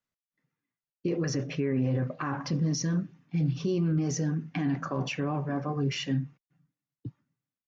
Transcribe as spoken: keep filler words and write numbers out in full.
It was a period of optimism and hedonism and a cultural revolution.